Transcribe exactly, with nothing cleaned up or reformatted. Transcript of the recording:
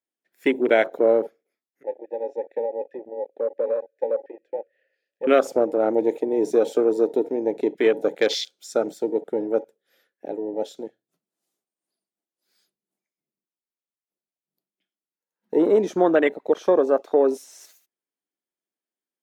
figurákkal, meg ugyanezekkel a motívumokkal beletelepítve. Én azt mondanám, hogy aki nézi a sorozatot, mindenképp érdekes szemszög könyvet elolvasni. Én is mondanék akkor sorozathoz